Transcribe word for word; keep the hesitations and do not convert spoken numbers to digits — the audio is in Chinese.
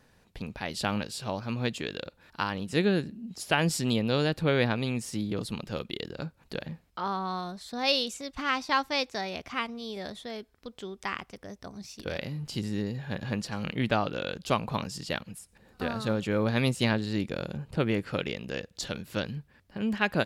品牌商的时候，他们会觉得啊，你这个三十年都在推维他命 C， 有什么特别的？对，哦，所以是怕消费者也看腻了，所以不主打这个东西。对，其实很很常遇到的状况是这样子。对啊，嗯、所以我觉得维他命 C 它就是一个特别可怜的成分，但它可